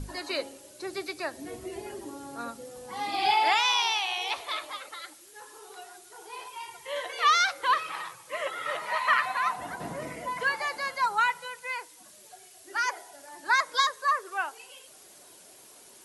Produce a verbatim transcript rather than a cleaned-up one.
就去，就就就就，嗯。哎！就就就就，one two three，last last last last bro。